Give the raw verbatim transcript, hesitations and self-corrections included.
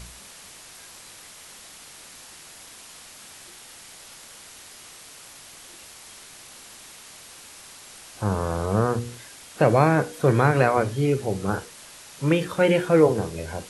อ๋อแต่ว่าส่วนมากแล้วอ่ะพี่ผมอ่ะไม่ค่อยได้เข้าโรงหนังเลยครับ